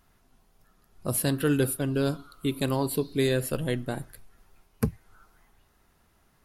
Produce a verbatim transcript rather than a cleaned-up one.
A central defender, he can also play as a right back.